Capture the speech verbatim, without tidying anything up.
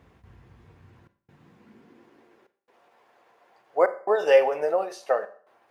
Where were they when the noise started?